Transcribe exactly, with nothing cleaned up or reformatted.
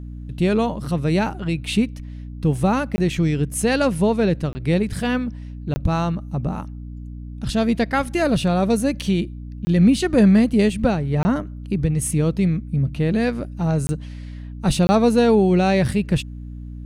שתהיה לו חוויה רגשית טובה, כדי שהוא ירצה לבוא ולתרגל איתכם לפעם הבאה. עכשיו התעכבתי על השלב הזה, כי למי שבאמת יש בעיה, היא בנסיעות עם, עם הכלב, אז השלב הזה הוא אולי הכי קשה.